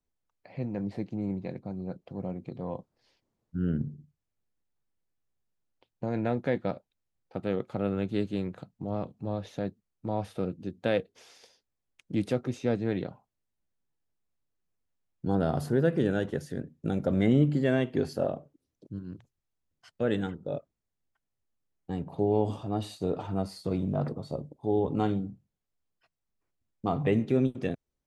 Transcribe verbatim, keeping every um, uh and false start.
変な無責任みたいな感じなところあるけど、うん。な何回か、例えば体の経験か、ま、回したい、回すと絶対癒着し始めるよ。まだ、それだけじゃない気がするよね。なんか免疫じゃないけどさ、やっうん。ぱりなんか、何、こう話すと、話すといいんだとかさ、こう、何、まあ勉強みたいな